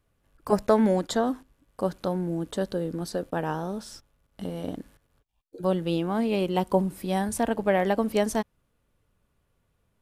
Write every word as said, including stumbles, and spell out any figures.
Costó mucho, costó mucho, estuvimos separados. eh, Volvimos y la confianza, recuperar la confianza